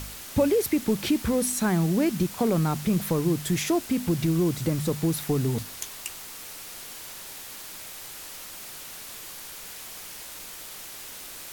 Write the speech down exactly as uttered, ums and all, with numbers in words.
Police people keep road sign wey the color na pink for road to show people the road them suppose follow.